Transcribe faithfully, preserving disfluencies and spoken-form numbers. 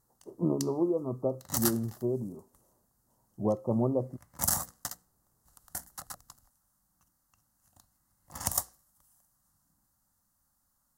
Me lo voy a anotar y en serio. Guacamole aquí.